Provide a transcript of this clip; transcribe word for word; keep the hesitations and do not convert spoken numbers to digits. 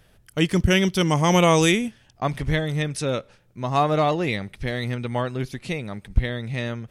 Are you comparing him to Muhammad Ali? I'm comparing him to Muhammad Ali. I'm comparing him to Martin Luther King. I'm comparing him